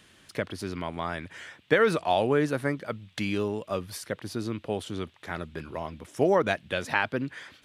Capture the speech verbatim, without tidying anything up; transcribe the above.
skepticism online. There is always, I think, a deal of skepticism. Pollsters have kind of been wrong before. That does happen.